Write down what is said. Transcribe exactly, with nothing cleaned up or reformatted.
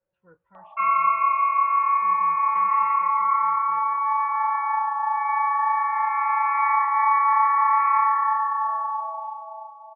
were partially demolished, leaving stumps of brickwork in a field.